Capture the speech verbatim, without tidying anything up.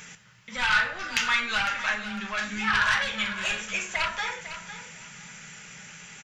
Yeah, I wouldn't mind lah if I'm the one doing yeah, the cutting and the... it's important